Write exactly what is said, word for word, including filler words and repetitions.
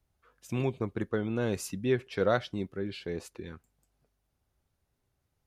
Смутно припоминая себе вчерашние происшествия.